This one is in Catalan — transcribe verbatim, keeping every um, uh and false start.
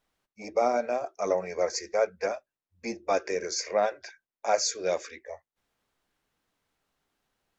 i va anar a la Universitat de Witwatersrand a Sud-àfrica.